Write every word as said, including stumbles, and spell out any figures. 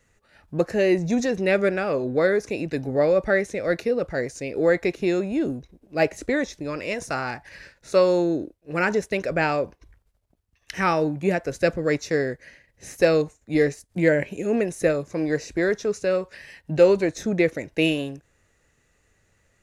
Because you just never know. Words can either grow a person or kill a person, or it could kill you, like spiritually on the inside. So when I just think about how you have to separate your self, your your human self from your spiritual self, those are two different things.